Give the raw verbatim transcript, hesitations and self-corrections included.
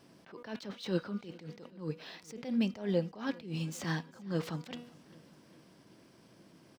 Độ cao chọc trời không thể tưởng tượng nổi, dưới thân mình to lớn của Hắc Thủy Huyền Xà không ngờ phảng phất